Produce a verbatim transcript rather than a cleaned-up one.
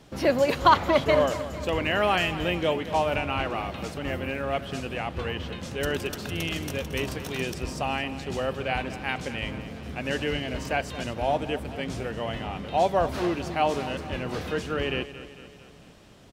Relatively often. Sure. So in airline lingo, we call that an I R O P. That's when you have an interruption to the operations. There is a team that basically is assigned to wherever that is happening, and they're doing an assessment of all the different things that are going on. All of our food is held in a, in a refrigerated